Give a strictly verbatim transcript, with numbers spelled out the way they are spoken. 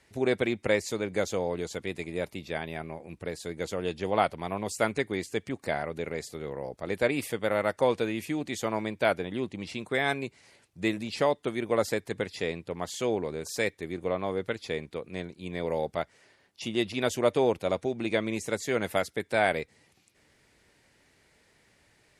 pure per il prezzo del gasolio. Sapete che gli artigiani hanno un prezzo del gasolio agevolato, ma nonostante questo è più caro del resto d'Europa. Le tariffe per la raccolta dei rifiuti sono aumentate negli ultimi cinque anni del diciotto virgola sette per cento, ma solo del sette virgola nove per cento nel, in Europa. Ciliegina sulla torta, la pubblica amministrazione fa aspettare